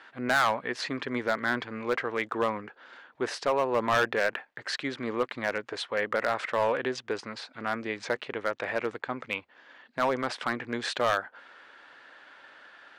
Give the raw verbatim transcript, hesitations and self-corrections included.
And now, it seemed to me that Manton literally groaned. With Stella Lamar dead, excuse me looking at it this way, but after all, it is business, and I'm the executive at the head of the company. Now we must find a new star.